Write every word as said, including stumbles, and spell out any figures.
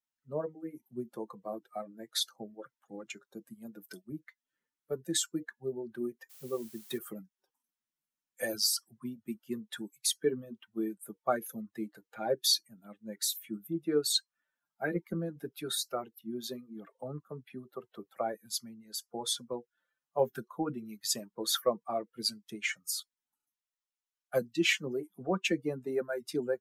Normally, we talk about our next homework project at the end of the week, but this week we will do it a little bit different as we begin to experiment with the Python data types in our next few videos. I recommend that you start using your own computer to try as many as possible of the coding examples from our presentations. Additionally, watch again the M I T